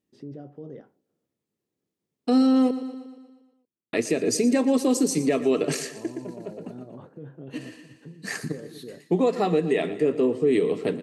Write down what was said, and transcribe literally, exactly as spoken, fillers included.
新加坡的呀？嗯，马来西亚的，新加坡说是新加坡的。哦，是是。不过他们两个都会有很